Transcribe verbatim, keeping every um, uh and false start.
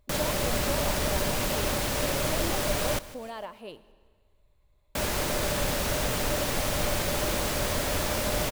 होणार आहे।